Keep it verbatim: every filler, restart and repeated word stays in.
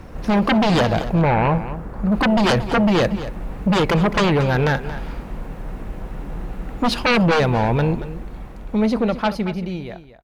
มันก็เบียดอ่ะหมอมันก็เบียดก็เบียดเบียดกันเข้าไปอย่างนั้นน่ะไม่ชอบเลยอ่ะหมอมันมันไม่ใช่คุณภาพชีวิตที่ดีอ่ะ